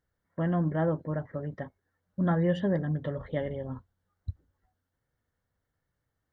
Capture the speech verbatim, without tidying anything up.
Fue nombrado por Afrodita, una diosa de la mitología griega.